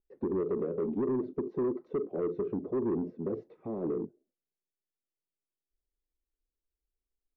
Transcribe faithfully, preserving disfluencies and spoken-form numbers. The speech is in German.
gehörte der Regierungsbezirk zur preußischen Provinz Westfalen.